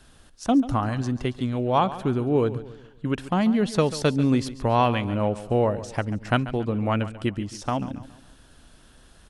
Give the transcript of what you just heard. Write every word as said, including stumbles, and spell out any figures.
Sometimes, in taking a walk through the wood, you would find yourself suddenly sprawling on all fours, having trampled on one of Gibby's salmon.